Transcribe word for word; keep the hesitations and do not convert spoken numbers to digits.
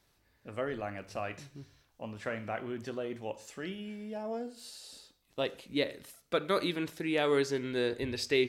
a very lange Zeit mm-hmm. on the train back. We were delayed, what, three hours? Like, yeah, but not even three hours in the in the station.